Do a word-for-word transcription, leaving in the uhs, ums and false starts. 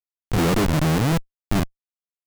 여러분은